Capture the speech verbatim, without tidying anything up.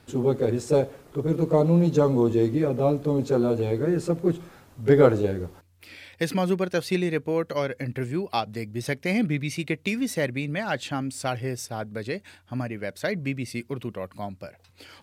सूबा का हिस्सा है, तो फिर तो कानूनी जंग हो जाएगी, अदालतों में चला जाएगा, ये सब कुछ बिगड़ जाएगा। इस मौजू पर तफसीली रिपोर्ट और इंटरव्यू आप देख भी सकते हैं बीबीसी के टीवी सहरबीन में आज शाम साढ़े सात बजे हमारी website B B C Urdu dot com पर।